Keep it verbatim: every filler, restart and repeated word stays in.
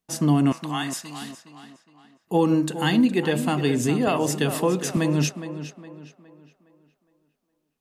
neununddreißig. Und einige der Pharisäer aus der Volksmenge